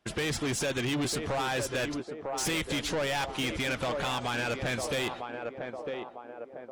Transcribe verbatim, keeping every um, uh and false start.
basically said that he was surprised that safety Troy Apke at the N F L Combine out of Penn State